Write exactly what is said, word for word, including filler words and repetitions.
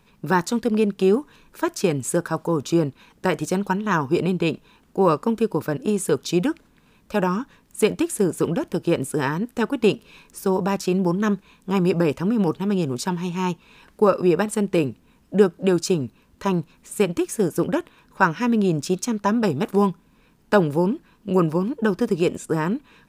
và Trung tâm Nghiên cứu Phát triển Dược học cổ truyền tại thị trấn Quán Lào, huyện Yên Định của Công ty Cổ phần Y Dược Trí Đức. Theo đó, diện tích sử dụng đất thực hiện dự án theo quyết định số ba chín bốn năm ngày mười bảy tháng mười một năm hai nghìn không trăm hai mươi hai của Ủy ban nhân dân tỉnh được điều chỉnh thành diện tích sử dụng đất khoảng hai mươi nghìn chín trăm tám mươi bảy mét vuông. Tổng vốn, nguồn vốn đầu tư thực hiện dự án